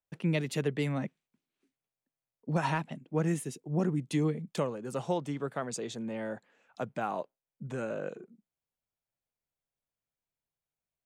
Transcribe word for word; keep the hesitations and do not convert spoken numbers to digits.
looking at each other being like, what happened? What is this? What are we doing? Totally. There's a whole deeper conversation there about the